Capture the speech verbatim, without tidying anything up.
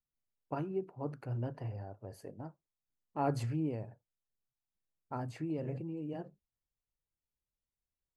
भाई ये बहुत गलत है यार वैसे ना। आज भी है। आज भी है लेकिन ये यार।